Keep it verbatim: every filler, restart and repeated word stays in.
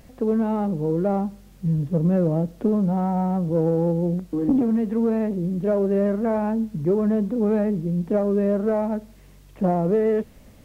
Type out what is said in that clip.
To nago la, dorme battu nago. Jone druer, intrau derrat, jone druer, intrau derrat, sabes.